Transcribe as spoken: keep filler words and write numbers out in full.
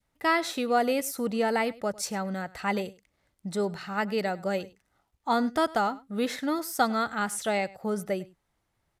एका शिवले सूर्यलाई पछ्याउन थाले, जो भागेर गए, अन्ततः विष्णुसँग आश्रय खोज्दै।